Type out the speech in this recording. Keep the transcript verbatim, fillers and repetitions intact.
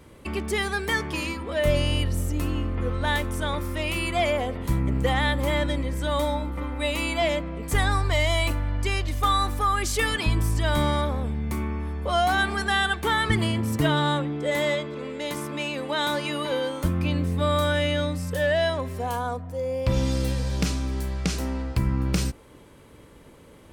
Get to the Milky Way to see the lights all faded, and that heaven is overrated. And tell me, did you fall for a shooting star? One without a permanent scar. Did you miss me while you were looking for yourself out there?